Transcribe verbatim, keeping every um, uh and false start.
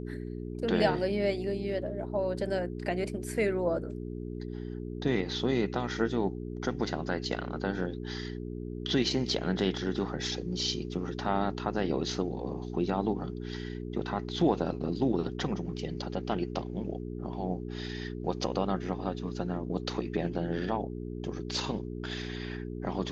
就两个对月一个月的，然后真的感觉挺脆弱的。对，所以当时就真不想再捡了。但是最新捡的这只就很神奇，就是它它在有一次我回家路上，就它坐在了路的正中间，它在那里等我。然后我走到那儿之后，它就在那儿我腿边在那儿绕，就是蹭，然后就。